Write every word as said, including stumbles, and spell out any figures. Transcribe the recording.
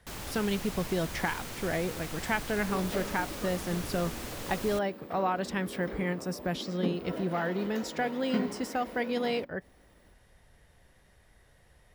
so many people feel trapped, right? Like we're trapped in our homes, we're trapped this. And so I feel like a lot of times for parents, especially if you've already been struggling to self-regulate or